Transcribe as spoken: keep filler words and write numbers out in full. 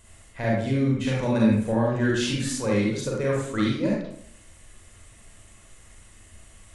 Have you, gentlemen, informed your chief slaves that they are free yet?